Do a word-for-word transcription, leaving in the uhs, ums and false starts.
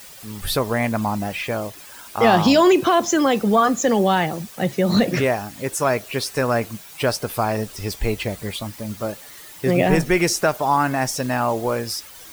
so random on that show. Yeah, um, he only pops in like once in a while, I feel like. Yeah, it's like just to like justify his paycheck or something. But his, his biggest stuff on S N L was